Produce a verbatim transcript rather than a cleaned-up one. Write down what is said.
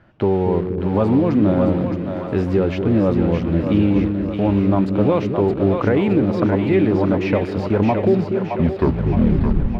то возможно, возможно сделать, что невозможно. И он нам сказал, что у Украины на самом деле он общался с Ермаком.